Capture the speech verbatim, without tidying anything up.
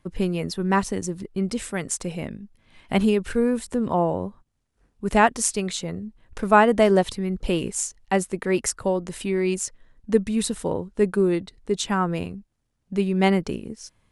opinions were matters of indifference to him, and he approved them all, without distinction, provided they left him in peace, as the Greeks called the Furies, the beautiful, the good, the charming, the Eumenides.